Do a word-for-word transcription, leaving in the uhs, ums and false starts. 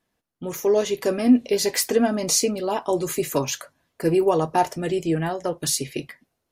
Morfològicament és extremament similar al dofí fosc, que viu a la part meridional del Pacífic.